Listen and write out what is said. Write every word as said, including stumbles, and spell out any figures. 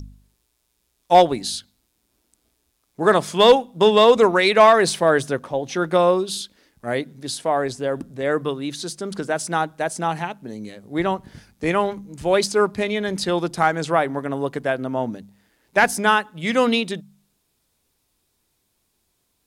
Always. We're going to float below the radar as far as their culture goes, right? As far as their, their belief systems, because that's not that's not happening yet. We don't they don't voice their opinion until the time is right, and we're going to look at that in a moment. That's not, you don't need to